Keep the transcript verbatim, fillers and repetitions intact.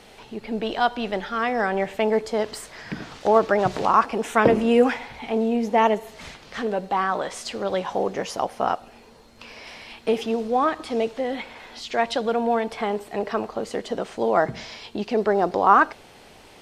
You can be up even higher on your fingertips or bring a block in front of you and use that as kind of a ballast to really hold yourself up. If you want to make the stretch a little more intense and come closer to the floor, you can bring a block